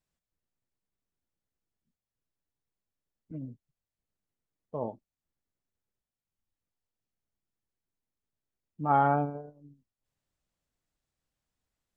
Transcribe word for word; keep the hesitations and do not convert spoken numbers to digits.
Ừ. Ồ, mà